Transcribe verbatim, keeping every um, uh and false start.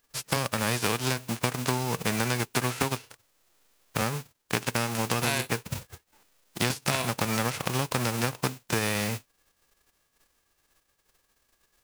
اه انا عايز اقول لك برضو ان انا جبت له شغل. تمام، قلت لك عن الموضوع ده قبل ايوه كده. يا اسطى احنا اه كنا ما شاء الله كنا بناخد آه،